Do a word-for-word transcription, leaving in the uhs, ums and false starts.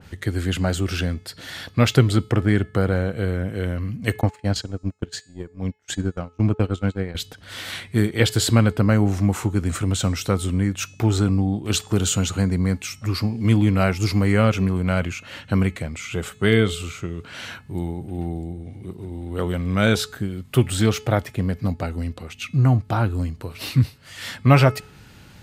é cada vez mais urgente. Nós estamos a perder para a, a, a confiança na democracia muitos cidadãos. Uma das razões é esta. Esta semana também houve uma fuga de informação nos Estados Unidos que pôs a nu as declarações de rendimentos dos milionários, dos maiores milionários americanos. Jeff Bezos, o, o, o Elon Musk, todos eles praticamente não pagam impostos. Não pagam impostos. Nós já